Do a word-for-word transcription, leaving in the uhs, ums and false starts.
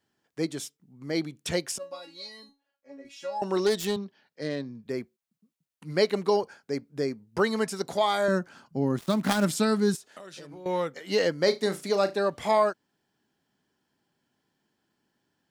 They just maybe take somebody in and they show them religion and they make them go, they they bring them into the choir or some kind of service. And, board. Yeah, make them feel like they're a part.